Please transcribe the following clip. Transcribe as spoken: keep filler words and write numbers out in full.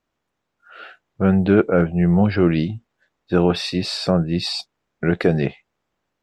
vingt-deux avenue Montjoly, zéro six, cent dix Le Cannet